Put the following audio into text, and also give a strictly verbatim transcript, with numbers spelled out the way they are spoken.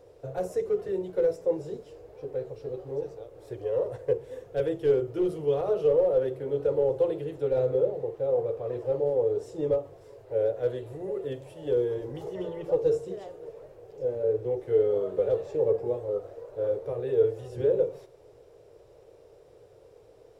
À ses côtés, Nicolas Stanzik, je n'ai pas écorché votre nom, c'est bien, avec euh, deux ouvrages, hein, avec euh, notamment Dans les griffes de la Hammer, donc là on va parler vraiment euh, cinéma euh, avec vous, et puis euh, Midi Minuit Fantastique, euh, donc euh, bah là aussi on va pouvoir euh, euh, parler euh, visuel.